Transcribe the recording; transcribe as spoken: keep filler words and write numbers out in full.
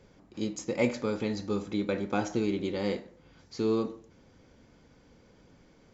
it's the ex boyfriend's birthday but he passed away already right so